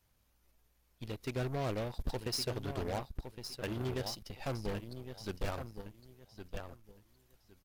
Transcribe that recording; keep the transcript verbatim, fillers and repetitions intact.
Il est également alors professeur de droit à l'université Humboldt de Berne.